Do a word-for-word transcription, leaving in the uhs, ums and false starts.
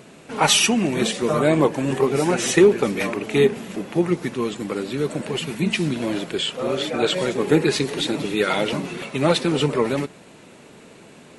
Assumam esse programa como um programa seu também, porque o público idoso no Brasil é composto por vinte e um milhões de pessoas, das quais noventa e cinco por cento viajam, e nós temos um problema